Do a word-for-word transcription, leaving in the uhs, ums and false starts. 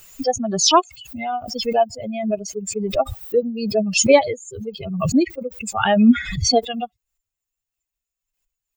dass man das schafft, ja, sich vegan zu ernähren, weil das für viele doch irgendwie doch noch schwer ist, wirklich auch noch auf Milchprodukte vor allem. Das ist halt dann doch